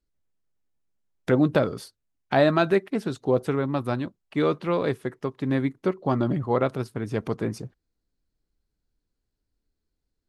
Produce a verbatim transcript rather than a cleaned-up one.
Pregunta dos. Además de que su escudo absorbe más daño, ¿qué otro efecto obtiene Víctor cuando mejora transferencia de potencia?